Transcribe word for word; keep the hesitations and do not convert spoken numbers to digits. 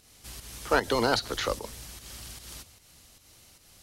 Frank, don't ask for trouble.